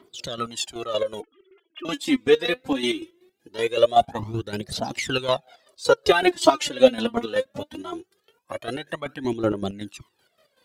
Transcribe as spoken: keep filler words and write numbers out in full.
కష్టాలు నిష్ఠూరాలను చూచి బెదిరిపోయి దయగల మా ప్రభు దానికి సాక్షులుగా సత్యానికి సాక్షులుగా నిలబడలేకపోతున్నాం. వాటన్నిటిని బట్టి మమ్మల్ని మన్నించు.